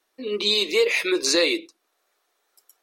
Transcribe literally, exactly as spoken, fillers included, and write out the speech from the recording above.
n Yidir Ḥmed Zayed.